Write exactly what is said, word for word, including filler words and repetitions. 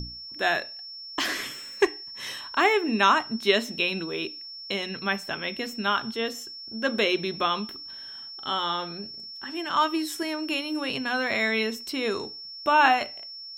that I have not just gained weight in my stomach. It's not just the baby bump. Um, I mean, obviously I'm gaining weight in other areas too, but